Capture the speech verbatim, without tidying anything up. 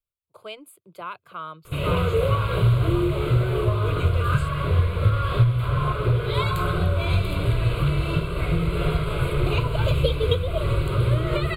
Quince dot com.